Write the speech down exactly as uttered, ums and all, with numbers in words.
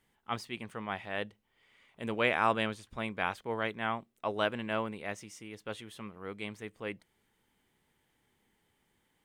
I'm speaking from my head. And the way Alabama's just playing basketball right now, eleven and oh in the S E C, especially with some of the road games they played.